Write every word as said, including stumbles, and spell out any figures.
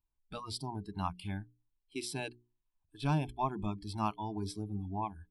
Belostoma did not care. He said, "The giant water bug does not always live in the water.